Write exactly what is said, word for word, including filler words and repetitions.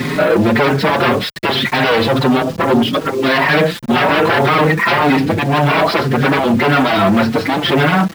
اذا كانت صعبه مش حاجه شفت الموقف مش فاكر منه اي حاجه، وحاول يقرر يحاول يستفيد منها اقصى استفاده ممكنه، ما, ما استسلمش منها.